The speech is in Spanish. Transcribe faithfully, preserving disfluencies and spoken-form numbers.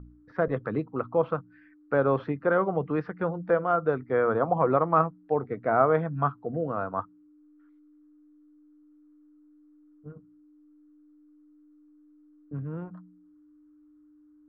series, películas, cosas, pero sí creo, como tú dices, que es un tema del que deberíamos hablar más porque cada vez es más común, además. Mm, ujú.